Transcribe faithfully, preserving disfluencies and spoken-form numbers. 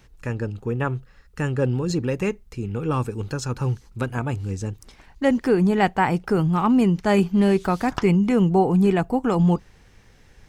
Càng gần cuối năm, càng gần mỗi dịp lễ Tết thì nỗi lo về ùn tắc giao thông vẫn ám ảnh người dân. Đơn cử như là tại cửa ngõ miền Tây, nơi có các tuyến đường bộ như là quốc lộ một